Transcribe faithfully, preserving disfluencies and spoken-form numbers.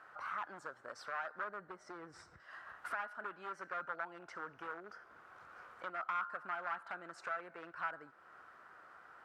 patterns of this, right? Whether this is five hundred years ago belonging to a guild, in the arc of my lifetime in Australia being part of a